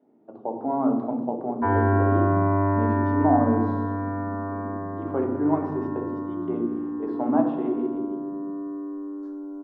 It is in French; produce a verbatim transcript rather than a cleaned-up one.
À trois points, trente-trois points qu'il a gagné. Mais effectivement, euh, il faut aller plus loin que ces statistiques et, et son match est,